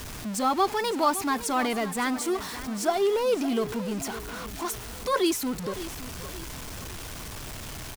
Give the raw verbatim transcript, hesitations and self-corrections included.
जब पनि बसमा चढेर जान्छु जहिल्यै ढिलो पुगिन्छ कस्तो रिस उठ्दो।